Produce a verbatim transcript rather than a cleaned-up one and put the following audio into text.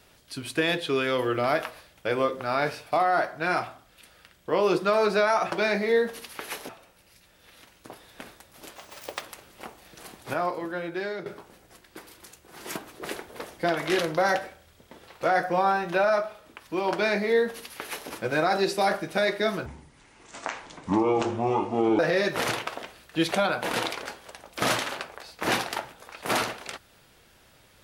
substantially overnight. They look nice. All right, now roll his nose out back here. Now what we're gonna do, kind of get him back, back lined up a little bit here, and then I just like to take them and the head, just kind of